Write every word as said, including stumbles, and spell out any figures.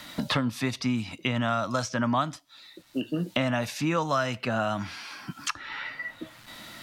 turned fifty in uh, less than a month. Mm-hmm. And I feel like um,